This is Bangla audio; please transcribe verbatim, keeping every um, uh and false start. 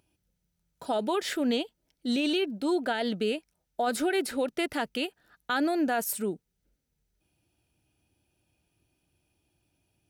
খবর শুনে লিলির দু গাল বেয়ে অঝোরে ঝরতে থাকে আনন্দাশ্রু।